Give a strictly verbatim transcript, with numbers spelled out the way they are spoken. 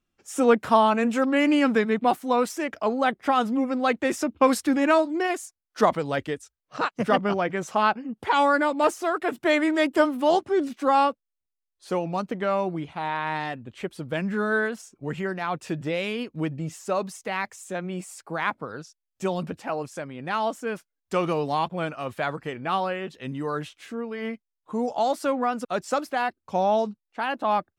Silicon and germanium, they make my flow sick. Electrons moving like they supposed to, they don't miss. Drop it like it's hot, drop it like it's hot. Powering up my circuits, baby, make the voltage drop. So a month ago, we had the Chips Avengers. We're here now today with the Substack Semi-Scrappers. Dylan Patel of Semi-Analysis, Dodo Laughlin of Fabricated Knowledge, and yours truly, who also runs a Substack called China Talk.